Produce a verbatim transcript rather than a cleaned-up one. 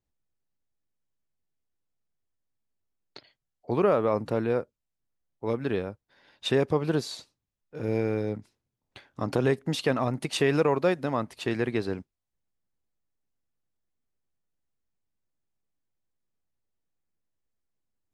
Olur abi, Antalya olabilir ya. Şey yapabiliriz. Ee, Antalya'ya gitmişken antik şeyler oradaydı değil mi? Antik şeyleri gezelim.